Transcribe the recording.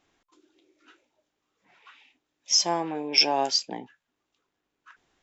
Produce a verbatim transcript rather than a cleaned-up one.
самый ужасный